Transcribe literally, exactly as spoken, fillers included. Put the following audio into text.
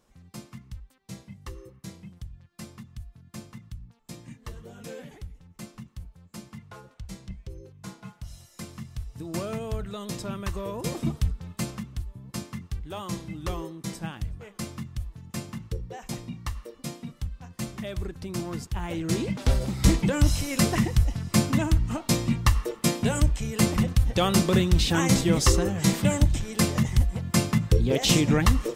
The world long time ago, long, long time, everything was airy. Don't kill, no, don't kill. Don't bring shame to yourself, don't kill your children.